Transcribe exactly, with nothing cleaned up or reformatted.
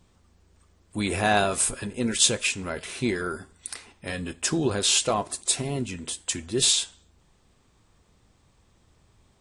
we have an intersection right here, and the tool has stopped tangent to this